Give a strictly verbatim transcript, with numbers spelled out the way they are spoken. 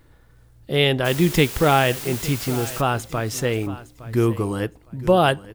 And I do take pride in teaching this class by saying Google it, but